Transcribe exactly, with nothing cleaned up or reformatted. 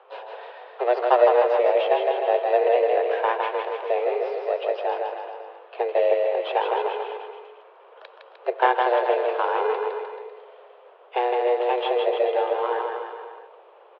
What's called renunciation, like limiting your attraction to things, which is that can be a challenge. The practice of being kind, and the intention to do no harm.